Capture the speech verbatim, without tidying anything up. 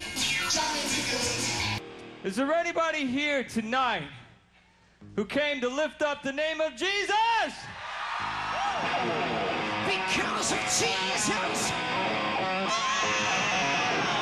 Is there anybody here tonight who came to lift up the name of Jesus? Because of Jesus.